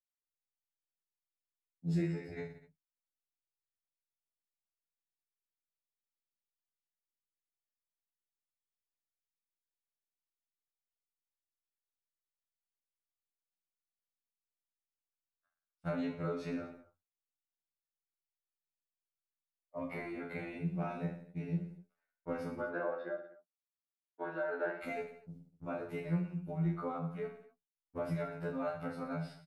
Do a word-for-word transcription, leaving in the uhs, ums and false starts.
Sí, sí, sí. Está bien producido. Ok, ok, vale, bien. Pues un buen negocio. Pues la verdad es que, vale, tiene un público amplio. Básicamente todas las personas